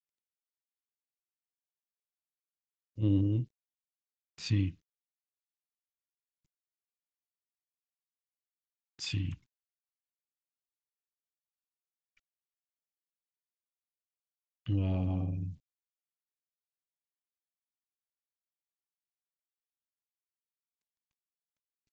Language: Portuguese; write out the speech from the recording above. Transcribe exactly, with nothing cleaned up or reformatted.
Uhum. Sim, sim. Uau.